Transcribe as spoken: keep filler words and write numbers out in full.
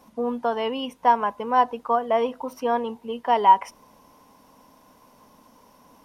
punto de vista matemático, la discusión implica la acción.